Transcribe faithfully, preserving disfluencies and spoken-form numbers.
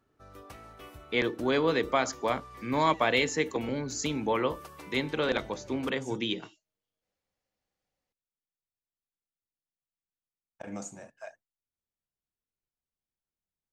El huevo de Pascua no aparece como un símbolo dentro de la costumbre judía. ありますね。はい